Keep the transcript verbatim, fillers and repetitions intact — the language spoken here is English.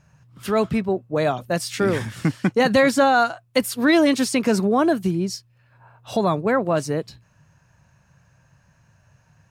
throw people way off. That's true. Yeah, there's a, it's really interesting because one of these, hold on, where was it?